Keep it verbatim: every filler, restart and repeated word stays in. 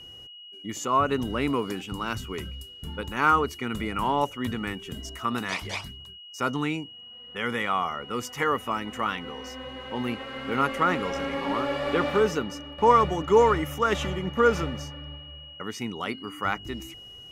You saw it in Lamo-Vision last week, but now it's going to be in all three dimensions, coming at you. Suddenly, there they are, those terrifying triangles. Only, they're not triangles anymore. They're prisms. Horrible, gory, flesh-eating prisms. Ever seen light refracted through